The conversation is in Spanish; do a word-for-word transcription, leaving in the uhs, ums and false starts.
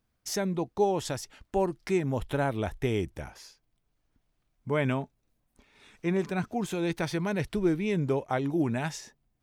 realizando cosas. ¿Por qué mostrar las tetas? Bueno, en el transcurso de esta semana estuve viendo algunas